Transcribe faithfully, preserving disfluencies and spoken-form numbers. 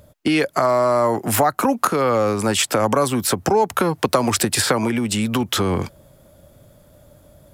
И а, вокруг, значит, образуется пробка, потому что эти самые люди идут